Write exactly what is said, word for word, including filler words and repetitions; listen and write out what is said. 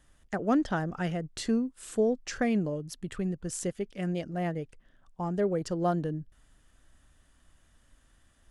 At one time, I had two full train loads between the Pacific and the Atlantic on their way to London.